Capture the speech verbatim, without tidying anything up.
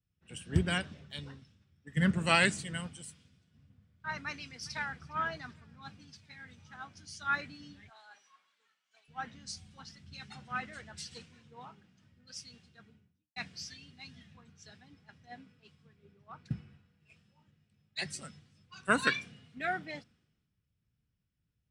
Just read that, and you can improvise, you know, just... Hi, my name is Tara Klein. I'm from Northeast Parent and Child Society, uh, the largest foster care provider in upstate New York. You're listening to W G X C ninety point seven F M, Akron, New York. Excellent. Perfect. Nervous.